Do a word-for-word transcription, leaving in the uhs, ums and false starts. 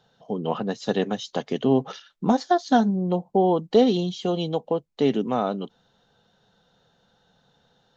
方のお話されましたけど、マサさんの方で印象に残っている、まあ、あの、